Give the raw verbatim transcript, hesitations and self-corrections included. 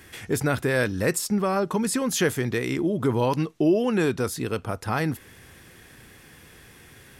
ist nach der letzten Wahl Kommissionschefin der E U geworden, ohne dass ihre Parteien